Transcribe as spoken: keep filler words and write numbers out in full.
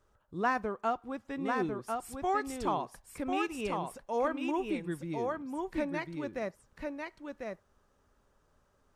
Lather up with the news, Lather up with sports the news, talk, sports comedians, talk, or comedians movie reviews, or movie connect reviews. with that. Connect with that.